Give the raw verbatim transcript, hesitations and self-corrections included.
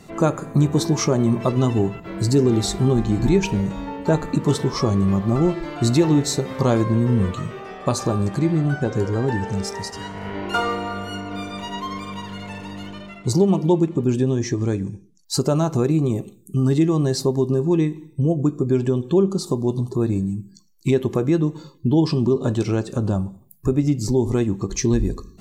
Как непослушанием одного сделались многие грешными, так и послушанием одного сделаются праведными многие. Послание к Римлянам, пятая глава, девятнадцатый стих. Зло могло быть побеждено еще в раю. Сатана, творение, наделенное свободной волей, мог быть побежден только свободным творением. И эту победу должен был одержать Адам, победить зло в раю как человек.